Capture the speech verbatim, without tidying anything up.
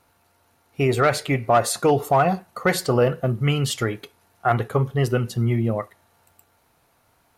He is rescued by Skullfire, Crystalline and Meanstreak, and accompanies them to New York.